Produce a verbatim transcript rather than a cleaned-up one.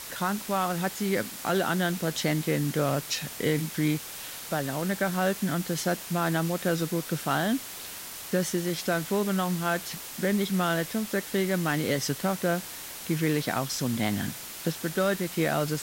krank war und hat sie alle anderen Patientinnen dort irgendwie bei Laune gehalten. Und das hat meiner Mutter so gut gefallen, dass sie sich dann vorgenommen hat, wenn ich mal eine Tochter kriege, meine erste Tochter, die will ich auch so nennen. Das bedeutet hier also